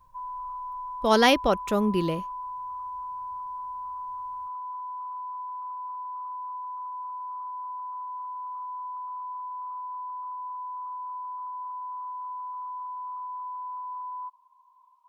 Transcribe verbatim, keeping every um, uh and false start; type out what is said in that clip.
পলাই পত্ৰং দিলে